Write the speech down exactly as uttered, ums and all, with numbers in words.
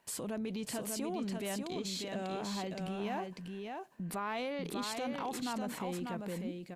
oder Meditation, oder Meditation während ich, während ich äh, halt, äh, gehe, halt gehe, weil, weil ich dann aufnahmefähiger bin.